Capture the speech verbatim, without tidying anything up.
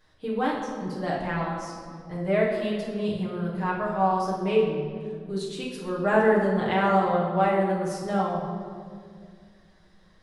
He went into that palace, and there came to meet him in the copper halls a maiden, whose cheeks were redder than the aloe and whiter than the snow.